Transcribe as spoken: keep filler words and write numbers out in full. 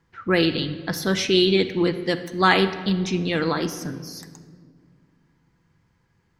rating associated with the flight engineer license.